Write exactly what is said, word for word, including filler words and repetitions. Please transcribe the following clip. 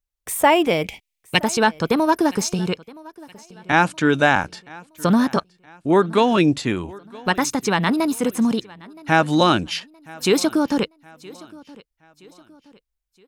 excited. 私はとてもワクワクしている。After that. その後。We're going to. 私たちは何々するつもり。Have lunch. 昼食をとる。